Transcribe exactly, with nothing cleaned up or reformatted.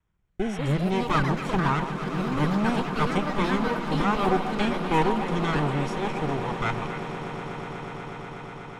इस झरने का मुख्य मार्ग निम्न कथित पुनः पेरुंथीना नदी से शुरू होता है।